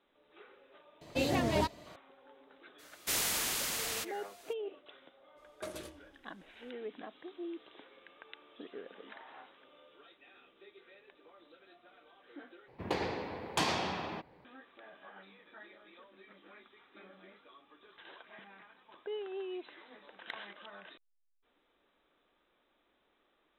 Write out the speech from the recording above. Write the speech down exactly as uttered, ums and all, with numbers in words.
I'm here with my peeps. Peace.